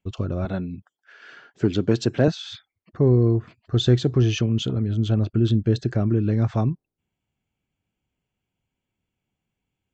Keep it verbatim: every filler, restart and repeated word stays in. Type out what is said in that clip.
Så tror jeg, der var, at han følte sig bedst til plads på, på sekserpositionen, selvom jeg synes, han har spillet sin bedste kampe lidt længere frem.